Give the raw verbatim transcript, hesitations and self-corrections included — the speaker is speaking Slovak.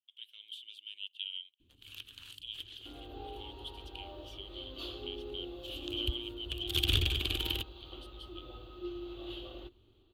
Napríklad musíme zmeniť to, akustické silné priestor.